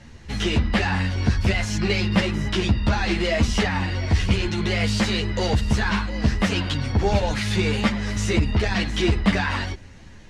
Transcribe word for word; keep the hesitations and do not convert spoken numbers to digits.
Get got, vaccinate, make them keep body that shot. Handle that shit off top, taking you off here. Say they gotta get got.